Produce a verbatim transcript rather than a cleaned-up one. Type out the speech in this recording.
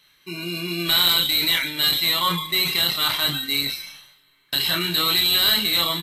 ما بنعمة ربك فحدث. الحمد لله رب